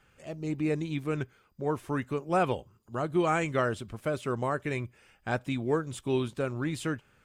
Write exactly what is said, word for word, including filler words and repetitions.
at maybe an even more frequent level. Raghu Iyengar is a professor of marketing at the Wharton School who's done research